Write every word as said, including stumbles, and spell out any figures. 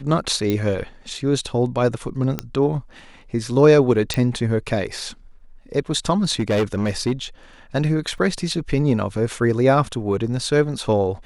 did not see her. She was told by the footman at the door his lawyer would attend to her case. It was Thomas who gave the message, and who expressed his opinion of her freely afterward in the servants' hall.